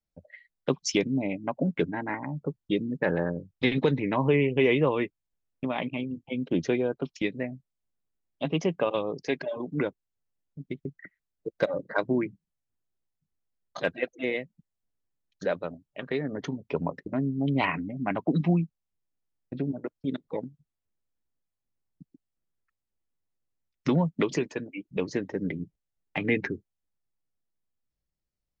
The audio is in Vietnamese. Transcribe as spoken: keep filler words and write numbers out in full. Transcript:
Tốc chiến này nó cũng kiểu na ná, tốc chiến với cả là liên quân thì nó hơi hơi ấy rồi, nhưng mà anh hay anh thử chơi ờ, tốc chiến xem. Em thấy chơi cờ, chơi cờ cũng được. Em thấy chơi cờ khá vui. Ở ép xê ấy. Dạ vâng, em thấy là nói chung là kiểu mọi thứ nó nó nhàn ấy mà nó cũng vui. Nói chung là đôi khi nó có, đúng không, đấu trường chân lý, đấu trường chân lý, anh nên thử.